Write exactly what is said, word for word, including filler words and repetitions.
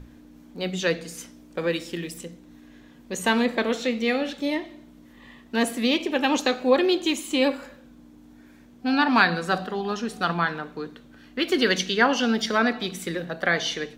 Не обижайтесь, поварихи Люси. Вы самые хорошие девушки на свете, потому что кормите всех. Ну, нормально, завтра уложусь, нормально будет. Видите, девочки, я уже начала на пиксель отращивать.